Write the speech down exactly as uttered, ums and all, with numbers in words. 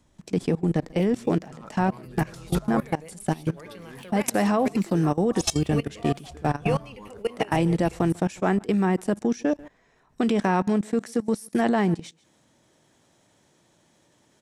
etliche hundertelf und alle Tag und Nacht unten am Platze sein, weil zwei Haufen von Marode-Brüdern bestätigt waren. Der eine davon verschwand im Maizerbusche, und die Raben und Füchse wussten allein die